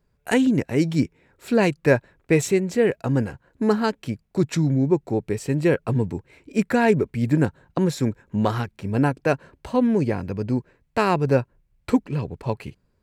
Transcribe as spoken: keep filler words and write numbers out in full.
ꯑꯩꯅ ꯑꯩꯒꯤ ꯐ꯭ꯂꯥꯏꯠꯇ ꯄꯦꯁꯦꯟꯖꯔ ꯑꯃꯅ ꯃꯍꯥꯛꯀꯤ ꯀꯨꯆꯨ ꯃꯨꯕ ꯀꯣ-ꯄꯦꯁꯦꯟꯖꯔ ꯑꯃꯕꯨ ꯏꯀꯥꯏꯕ ꯄꯤꯗꯨꯅ ꯑꯃꯁꯨꯡ ꯃꯍꯥꯛꯀꯤ ꯃꯅꯥꯛꯇ ꯐꯝꯃꯨ ꯌꯥꯗꯕꯗꯨ ꯇꯥꯕꯗ ꯊꯨꯛ ꯂꯥꯎꯕ ꯐꯥꯎꯈꯤ ꯫